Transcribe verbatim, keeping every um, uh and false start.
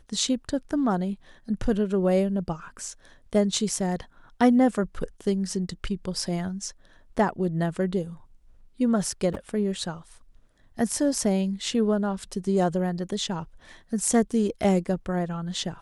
The sheep took the money and put it away in a box. Then she said, "I never put things into people's hands. That would never do. You must get it for yourself." And so saying, she went off to the other end of the shop and set the egg upright on a shelf.